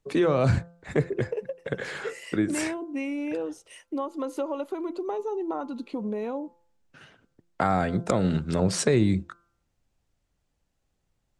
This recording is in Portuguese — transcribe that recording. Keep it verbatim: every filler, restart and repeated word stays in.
Pior. Por isso. Meu Deus! Nossa, mas seu rolê foi muito mais animado do que o meu. Ah, então, não sei.